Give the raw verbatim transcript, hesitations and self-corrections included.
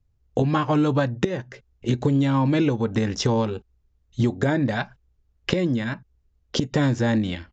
omako lobo adek i kunyango me lobo del col Uganda, Kenya ki Tanzania.